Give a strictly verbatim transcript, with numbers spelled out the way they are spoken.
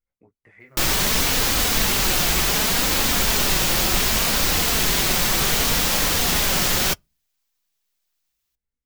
والطحينة